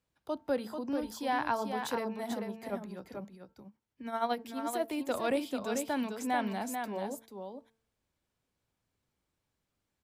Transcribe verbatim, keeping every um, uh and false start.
podporí chudnutia alebo črevného mikrobiotu. No ale kým no, ale sa tieto orechy dostanú k nám na stôl,